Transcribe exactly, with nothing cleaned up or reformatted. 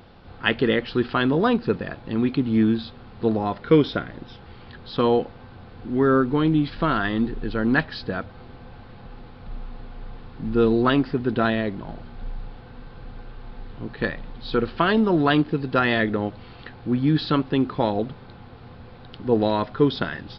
I could actually find the length of that, and we could use the law of cosines. So we're going to find, as our next step, the length of the diagonal. Okay, so to find the length of the diagonal, we use something called the law of cosines.